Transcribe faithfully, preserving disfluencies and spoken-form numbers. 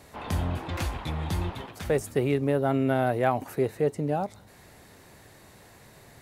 Ik feest hier meer dan uh, ja, ongeveer veertien jaar.